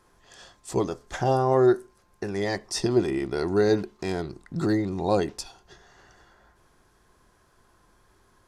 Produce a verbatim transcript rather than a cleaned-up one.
For the power and the activity, the red and green light.